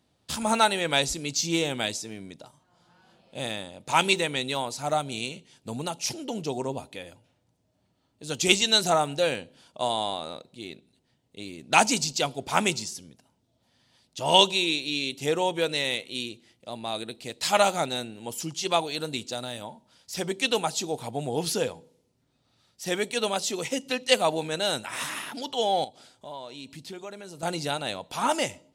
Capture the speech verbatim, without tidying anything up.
참 하나님의 말씀이 지혜의 말씀입니다. 예, 밤이 되면요 사람이 너무나 충동적으로 바뀌어요. 그래서 죄 짓는 사람들 어, 이, 이, 낮에 짓지 않고 밤에 짓습니다. 저기 이 대로변에 이 막 이렇게 타락하는 뭐 술집하고 이런 데 있잖아요. 새벽기도 마치고 가보면 없어요. 새벽기도 마치고 해 뜰 때 가보면은 아무도 어, 이 비틀거리면서 다니지 않아요. 밤에